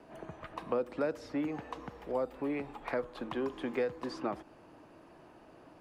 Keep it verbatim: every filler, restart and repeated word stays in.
But let's see what we have to do to get this nothing.